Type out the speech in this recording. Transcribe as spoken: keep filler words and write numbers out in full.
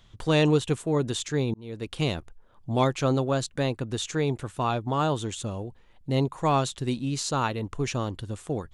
The plan was to ford the stream near the camp, march on the west bank of the stream for five miles or so, then cross to the east side and push on to the fort.